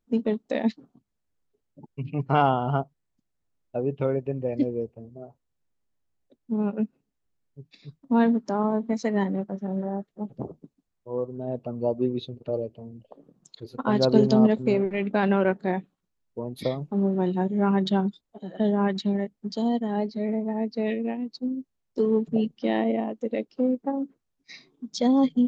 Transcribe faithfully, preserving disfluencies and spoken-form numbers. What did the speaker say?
नहीं करते हैं। हाँ हाँ, अभी थोड़े दिन रहने देते हैं ना। हम्म, और बताओ और कैसे गाने पसंद है आपको? और मैं पंजाबी भी सुनता रहता हूँ। जैसे पंजाबी आजकल में तो मेरा आपने फेवरेट गाना रखा है कौन सा? वो वाला राजा। राजड़ जा राजड़ राजड़ राजड़, तू भी क्या याद रखेगा, जा ही